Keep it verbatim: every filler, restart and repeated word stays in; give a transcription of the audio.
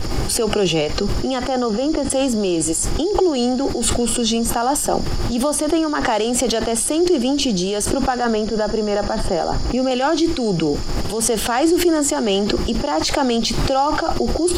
o seu projeto em até noventa e seis meses, incluindo os custos de instalação. E você tem uma carência de até cento e vinte dias para o pagamento da primeira parcela. E o melhor de tudo, você faz o financiamento e praticamente troca o custo